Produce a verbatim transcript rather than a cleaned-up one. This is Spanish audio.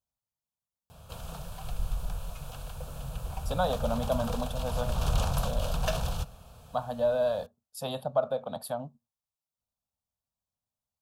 Sí, no, y económicamente muchas veces, eh, más allá de, si hay esta parte de conexión,